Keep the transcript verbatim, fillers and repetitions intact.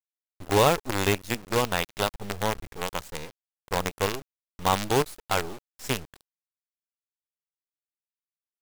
গোৱাৰ উল্লেখযোগ্য নাইট ক্লাবসমূহৰ ভিতৰত আছে ক্ৰনিকল, মাম্বোছ আৰু চিংক।